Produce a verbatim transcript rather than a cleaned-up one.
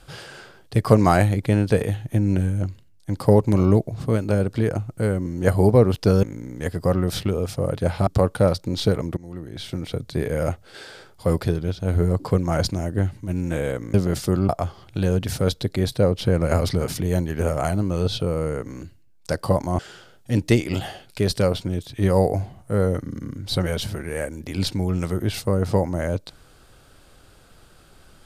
det er kun mig igen i dag. En, øh, en kort monolog, forventer jeg, det bliver. Øhm, jeg håber, du stadig... Jeg kan godt løfte sløret for, at jeg har podcasten, selvom du muligvis synes, at det er røvkedeligt at høre kun mig snakke. Men øh, jeg vil følge at lave de første gæsteaftaler. Jeg har også lavet flere, end jeg havde regnet med, så øh, der kommer en del gæsteafsnit i år, øh, som jeg selvfølgelig er en lille smule nervøs for, i form af, at